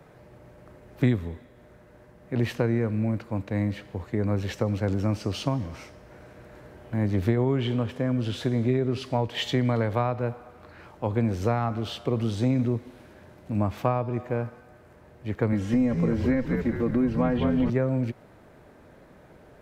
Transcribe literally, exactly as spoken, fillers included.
vivo, ele estaria muito contente porque nós estamos realizando seus sonhos. Né? De ver hoje nós temos os seringueiros com autoestima elevada, organizados, produzindo numa fábrica de camisinha, por exemplo, que produz mais de um milhão de